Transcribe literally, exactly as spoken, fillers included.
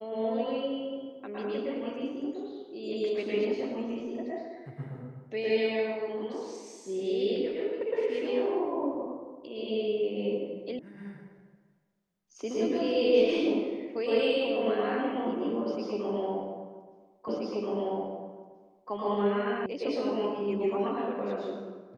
muy ambientes muy distintos y experiencias muy distintas, pero no sé, yo creo que prefiero, eh, el siento que fue como más emotivo, así como como como más eso, como que llegó más al corazón.